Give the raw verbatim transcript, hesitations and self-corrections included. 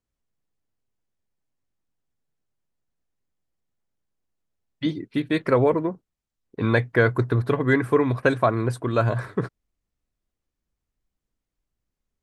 في في فكرة برضه انك كنت بتروح بيونيفورم مختلف عن الناس كلها.